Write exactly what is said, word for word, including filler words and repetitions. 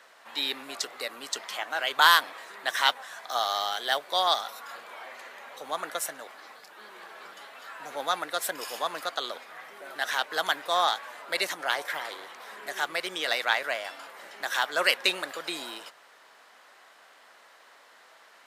ดีมีจุดเด่นมีจุดแข็งอะไรบ้างนะครับแล้วก็ผมว่ามันก็สนุกผมว่ามันก็สนุกผมว่ามันก็ตลกนะครับแล้วมันก็ไม่ได้ทำร้ายใครนะครับไม่ได้มีอะไรร้ายแรงนะครับแล้วเรตติ้งมันก็ดี